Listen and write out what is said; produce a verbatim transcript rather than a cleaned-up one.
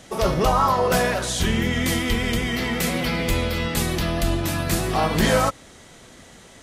老的心，啊。